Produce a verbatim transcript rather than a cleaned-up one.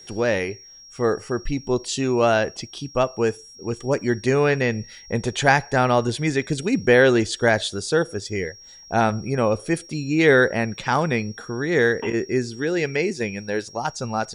way for for people to uh to keep up with with what you're doing and and to track down all this music, because we barely scratched the surface here. Um you know, a fifty year and counting career is, is really amazing, and there's lots and lots